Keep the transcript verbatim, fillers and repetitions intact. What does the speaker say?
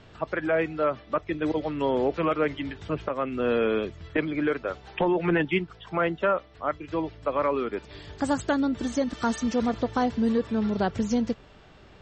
апрель айында Баткенде болгон окуялардан кийин биз сунуштаган демилгелер да толугу менен жыйынтык чыкмайынча ар бир жолуктуда карала берет. Казакстандын президенти Касым Жомарт Токаев мөөнөтүнөн мурда президенттик